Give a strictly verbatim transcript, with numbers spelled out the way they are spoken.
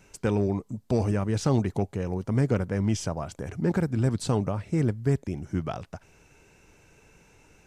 pohjaavia soundikokeiluita Megadeth ei missään vaiheessa tehnyt. Megadethin levyt soundaa helvetin hyvältä.